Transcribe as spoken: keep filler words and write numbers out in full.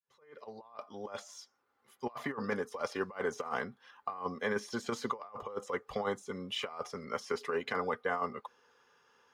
played a lot less, a lot fewer minutes last year by design. Um, and his statistical outputs like points and shots and assist rate kind of went down